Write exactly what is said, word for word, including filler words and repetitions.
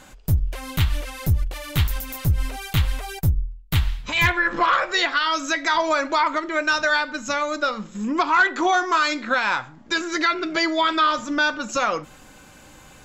Everybody, how's it going? Welcome to another episode of Hardcore Minecraft. This is going to be one awesome episode.